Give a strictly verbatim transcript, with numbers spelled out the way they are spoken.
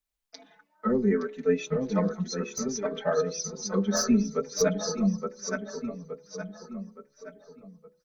Earlier regulation of telecommunications and tariffs was overseen by the Central Government.